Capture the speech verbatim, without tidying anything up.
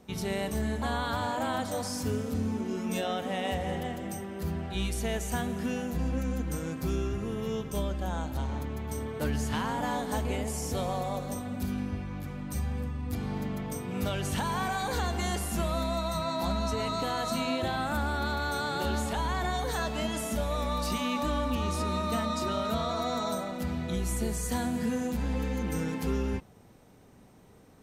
이제는 알아줬으면 해. 이 세상 그 누구보다 널 사랑하겠어. 널 사랑하겠어. 언제까지나 널 사랑하겠어. 지금 이 순간처럼 이 세상 그